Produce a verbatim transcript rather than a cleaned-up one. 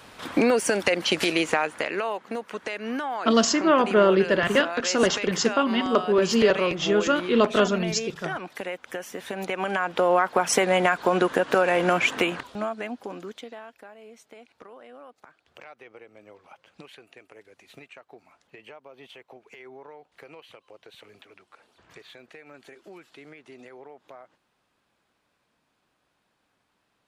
No suntem civilitzats deloc, no putem noi... En la seva obra literària excel·leix principalment la poesia religiosa i la prosa mística. Cred că suntem în a doua cu asemenea conducători ai noștri. Nu avem conducerea care este pro-Europa. Prea devreme ne-au luat. Nu suntem pregătiți nici acum. Degeaba zice cu euro că nu o să poată să-l introducă. Deci suntem între ultimii din Europa.